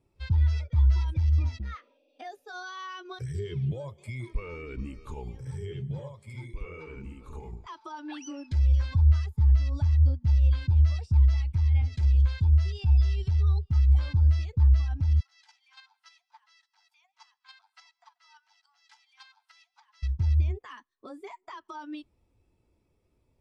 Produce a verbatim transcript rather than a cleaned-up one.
Eu sou a mãe. Reboque Pânico. Reboque Pânico. Tá pro amigo dele, eu vou passar do lado dele, debochar da cara dele. Se ele vir roncar, eu vou sentar pro amigo dele. Eu vou sentar, vou sentar, vou sentar, vou sentar pro amigo.